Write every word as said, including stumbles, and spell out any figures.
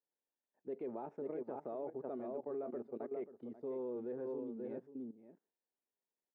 de que va a ser rechazado justamente por la persona que quiso desde su niñez